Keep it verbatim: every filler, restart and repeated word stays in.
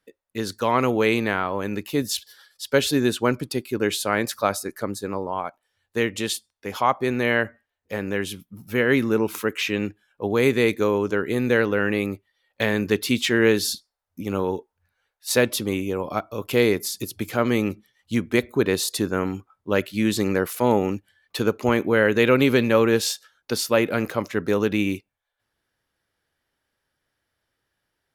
is gone away now. And the kids, especially this one particular science class that comes in a lot, they're just, they hop in there and there's very little friction. Away they go. They're in there learning. And the teacher is, you know, said to me, you know, okay, it's it's becoming ubiquitous to them, like using their phone, to the point where they don't even notice the slight uncomfortability